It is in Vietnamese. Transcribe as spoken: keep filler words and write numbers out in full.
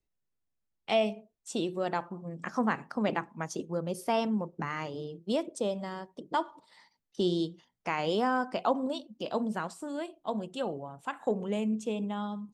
Ê, chị vừa đọc, à không phải, không phải đọc mà chị vừa mới xem một bài viết trên ờ, TikTok. Thì cái ờ, cái ông ấy, cái ông giáo sư ấy, ông ấy kiểu ờ, phát khùng lên trên ờ,